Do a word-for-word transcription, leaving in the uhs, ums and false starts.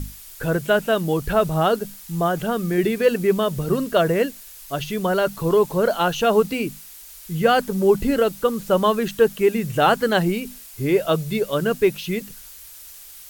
खर्चाचा मोठा भाग माझा मेडीवेल विमा भरून काढेल अशी मला खरोखर आशा होती. यात मोठी रक्कम समाविष्ट केली जात नाही हे अगदी अनपेक्षित